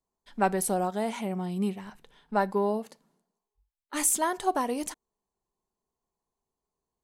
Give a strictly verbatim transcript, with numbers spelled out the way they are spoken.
و به سراغ هرمیونی رفت و گفت اصلاً تو برای